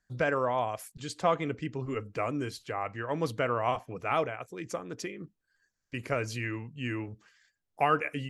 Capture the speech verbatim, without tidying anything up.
better off just talking to people who have done this job. You're almost better off without athletes on the team because you, you aren't,